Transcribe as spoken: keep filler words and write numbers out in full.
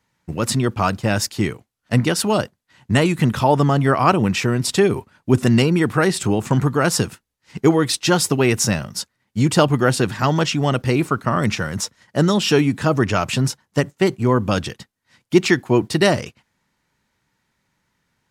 what's in your podcast queue. And guess what? Now you can call them on your auto insurance too with the Name Your Price tool from Progressive. It works just the way it sounds. You tell Progressive how much you want to pay for car insurance, and they'll show you coverage options that fit your budget. Get your quote today.